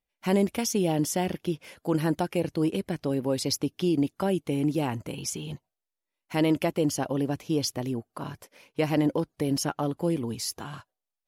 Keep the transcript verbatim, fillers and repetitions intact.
Hänen käsiään särki, kun hän takertui epätoivoisesti kiinni kaiteen jäänteisiin. Hänen kätensä olivat hiestä liukkaat, ja hänen otteensa alkoi luistaa.